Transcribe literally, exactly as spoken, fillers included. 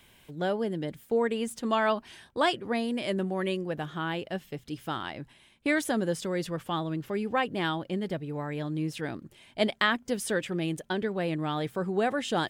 Low in the mid forties tomorrow. Light rain in the morning with a high of fifty-five. Here are some of the stories we're following for you right now in the W R A L newsroom. An active search remains underway in Raleigh for whoever shot